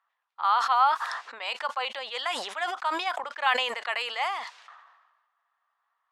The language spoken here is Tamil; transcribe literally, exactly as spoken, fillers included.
ஆஹா, மேக்கப் ஐட்டம் எல்லாம் இவ்வளவு கம்மியா கொடுக்கறானே இந்த கடையில.